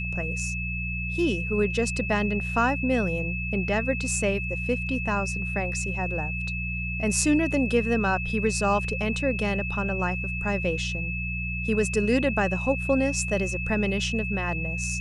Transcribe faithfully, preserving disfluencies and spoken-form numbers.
place. He, who had just abandoned five million, endeavored to save the fifty thousand francs he had left, and sooner than give them up he resolved to enter again upon a life of privation. He was deluded by the hopefulness that is a premonition of madness.